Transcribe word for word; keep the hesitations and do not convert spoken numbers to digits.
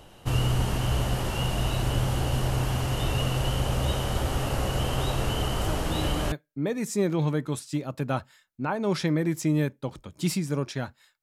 Medicíne dlhovekosti, a teda najnovšej medicíne tohto tisícročia,